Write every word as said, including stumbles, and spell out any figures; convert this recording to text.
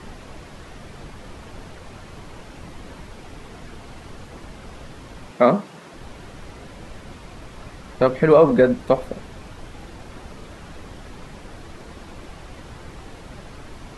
اه طب حلو قوي بجد، تحفه.